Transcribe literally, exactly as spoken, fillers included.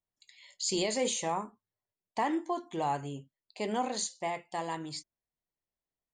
Si és això, tant pot l'odi, que no respecta l'amistat.